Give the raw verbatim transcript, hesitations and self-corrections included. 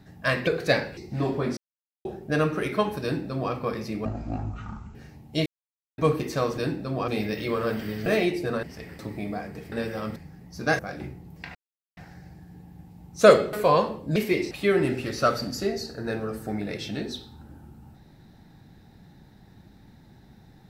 and looked at zero point four, then I'm pretty confident that what I've got is E one hundred. If the book it tells them, then what I mean that E one hundred is an eight, then I'm talking about a different number. So that's value. So far, if it's pure and impure substances, and then what a formulation is.